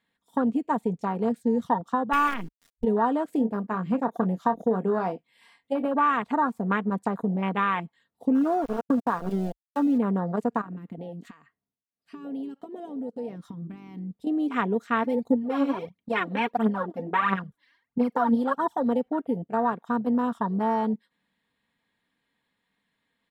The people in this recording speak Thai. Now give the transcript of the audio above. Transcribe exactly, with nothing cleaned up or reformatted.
คนที่ตัดสินใจเลือกซื้อของเข้าบ้านหรือว่าเลือกสิ่งต่างๆให้กับคนในครอบครัวด้วยเรียกได้ว่าถ้าเราสามารถมัดใจคุณแม่ได้คุณลูกและคุณสามีก็มีแนวโน้มว่าจะตามมากันเองค่ะคราวนี้เราก็มาลองดูตัวอย่างของแบรนด์ที่มีฐานลูกค้าเป็นคุณแม่อย่างแม่ประนอมกันบ้างในตอนนี้เราก็คงไม่ได้พูดถึงประวัติความเป็นมาของแบรนด์